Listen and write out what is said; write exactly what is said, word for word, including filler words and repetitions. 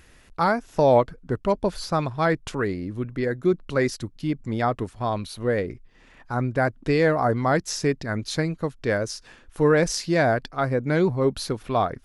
I thought the top of some high tree would be a good place to keep me out of harm's way, and that there I might sit and think of death, for as yet I had no hopes of life.